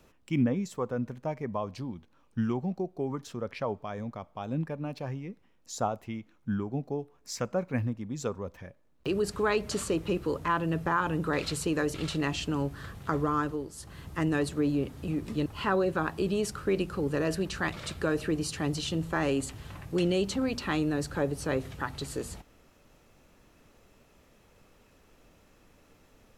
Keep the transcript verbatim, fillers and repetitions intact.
कि नई स्वतंत्रता के बावजूद लोगों को कोविड सुरक्षा उपायों का पालन करना चाहिए, साथ ही लोगों को सतर्क रहने की भी जरूरत है। It was great to see people out and about and great to see those international arrivals and those reunions. However, it is critical that as we try to go through this transition phase, we need to retain those COVID-safe practices.